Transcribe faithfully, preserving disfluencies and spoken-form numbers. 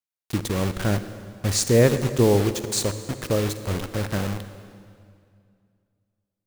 To unpack, I stared at the door which had softly closed under her hand.